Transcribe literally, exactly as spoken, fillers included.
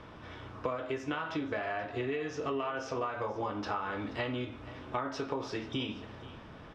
But it's not too bad. It is a lot of saliva at one time, and you aren't supposed to eat